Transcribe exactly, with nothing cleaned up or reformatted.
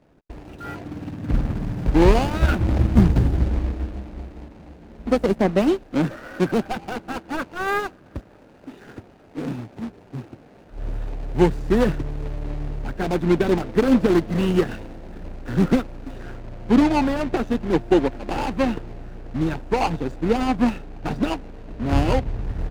Você está bem? Você acaba de me dar uma grande alegria. Por um momento achei que meu fogo acabava, minha forja esfriava, mas não, não.